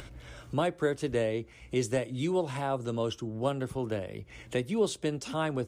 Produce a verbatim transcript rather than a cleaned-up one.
My prayer today is that you will have the most wonderful day, that you will spend time with